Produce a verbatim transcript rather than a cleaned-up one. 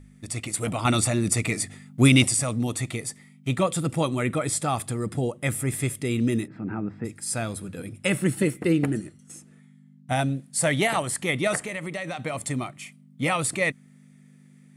The tickets, we're behind on selling the tickets. We need to sell more tickets. He got to the point where he got his staff to report every fifteen minutes on how the sales were doing. Every fifteen minutes. Um, so yeah, I was scared. Yeah, I was scared every day that I bit off too much. Yeah, I was scared.